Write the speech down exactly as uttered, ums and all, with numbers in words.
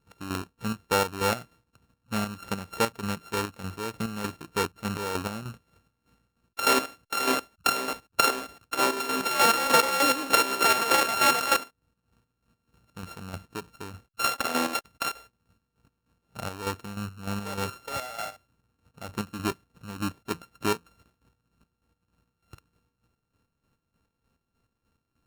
the install that. Now I'm just going to check to make sure everything's working. Notice it says timber all done. Something my strips are working normally. I think you get maybe six strips.